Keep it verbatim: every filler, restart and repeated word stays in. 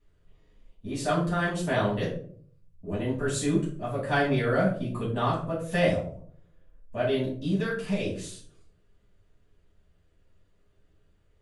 He sometimes found it, when in pursuit of a chimera he could not but fail, but in either case